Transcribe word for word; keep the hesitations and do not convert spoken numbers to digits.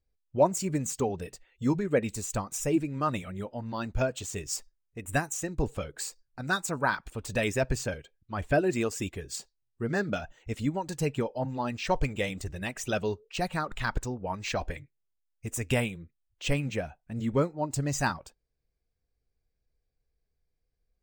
Once you've installed it, you'll be ready to start saving money on your online purchases. It's that simple, folks. And that's a wrap for today's episode, my fellow deal seekers. Remember, if you want to take your online shopping game to the next level, check out Capital One Shopping. It's a game changer, and you won't want to miss out.